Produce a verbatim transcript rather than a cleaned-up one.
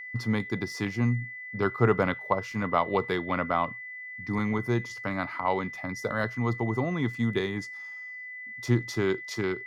to make the decision. There could have been a question about what they went about doing with it, just depending on how intense that reaction was. But with only a few days to to to